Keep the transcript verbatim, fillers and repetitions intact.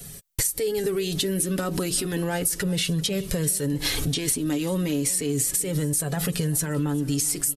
Staying in the region, Zimbabwe Human Rights Commission chairperson Jesse Mayome says seven South Africans are among the six